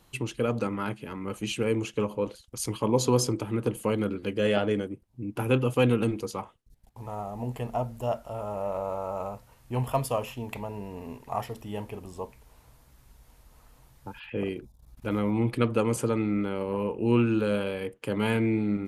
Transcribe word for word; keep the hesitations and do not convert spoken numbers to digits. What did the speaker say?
مش مشكلة، أبدأ معاك يا عم، مفيش أي مشكلة خالص، بس نخلصوا بس امتحانات الفاينل اللي جاية علينا دي. أنت هتبدأ فاينل إمتى صح؟ انا ممكن ابدا آه، يوم خمسة وعشرين، كمان عشر ايام كده بالظبط. حي. ده أنا ممكن أبدأ مثلا، آه، أقول آه، كمان